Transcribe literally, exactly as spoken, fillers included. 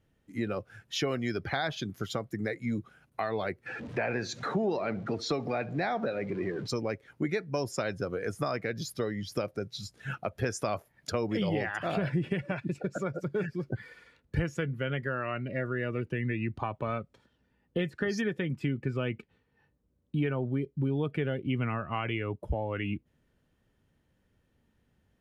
you know, showing you the passion for something that you are like, that is cool. I'm so glad now that I get to hear it. So like we get both sides of it. It's not like I just throw you stuff that's just a pissed off Toby the yeah. whole time. Yeah, just piss and vinegar on every other thing that you pop up. It's crazy to think too, because like, you know, we we look at our, even our audio quality.